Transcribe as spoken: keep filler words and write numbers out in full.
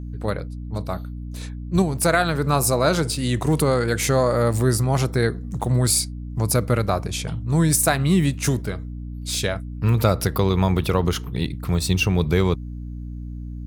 поряд. Отак. Ну, це реально від нас залежить, і круто, якщо ви зможете комусь оце передати ще. Ну і самі відчути ще. Ну так, це коли, мабуть, робиш комусь іншому диво.